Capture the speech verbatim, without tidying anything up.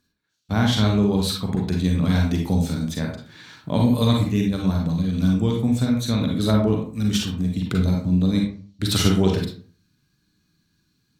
vásárló az kapott egy ilyen ajándékkonferenciát. Annak idén januárban nagyon nem volt konferencia, mert igazából nem is tudnék így példát mondani. Biztos, hogy volt egy